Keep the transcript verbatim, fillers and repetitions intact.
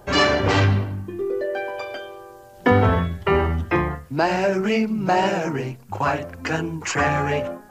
Mary, Mary, quite contrary,